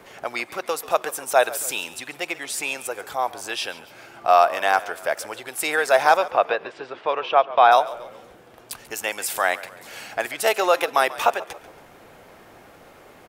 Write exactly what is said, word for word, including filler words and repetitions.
And we put those puppets inside of scenes. You can think of your scenes like a composition uh, in After Effects. And what you can see here is I have a puppet. This is a Photoshop file. His name is Frank. And if you take a look at my puppet